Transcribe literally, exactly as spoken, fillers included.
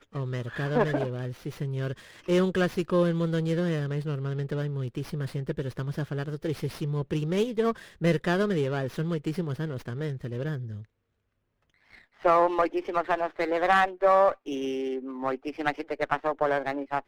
O mercado medieval, sí señor. É un clásico en Mondoñedo e ademais normalmente vai moitísima xente, pero estamos a falar do trixésimo primeiro mercado medieval. Son moitísimos anos tamén celebrando. Son moitísimos anos celebrando e moitísima xente que pasou pola organización